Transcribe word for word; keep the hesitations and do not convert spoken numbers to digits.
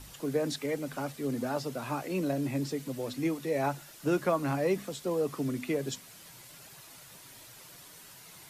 skulle være en skabende kraft i universet, der har en eller anden hensigt med vores liv, det er, vedkommende har ikke forstået at kommunikere det